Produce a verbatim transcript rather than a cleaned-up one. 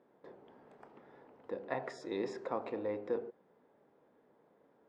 The x is calculated